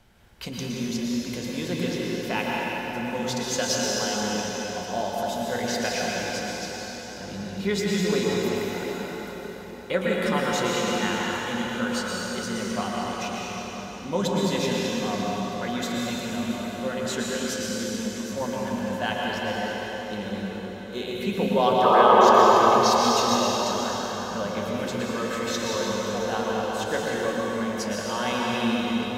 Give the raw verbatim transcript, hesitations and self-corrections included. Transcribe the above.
can do music, because music is, in fact, the most accessible language of all for some very special reasons. I mean, here's, here's the way you want to think about it. Every conversation you have in person is an improvisation. Most musicians um, are used to thinking of learning certain pieces of music and performing them, but the fact is that, you know, if people walked around giving speeches all the time, like if you went to the grocery store and you pulled out a script you wrote and said, I need